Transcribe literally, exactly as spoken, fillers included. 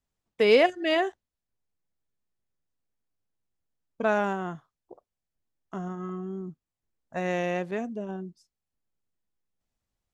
ter, né? Pra... Ah, é verdade.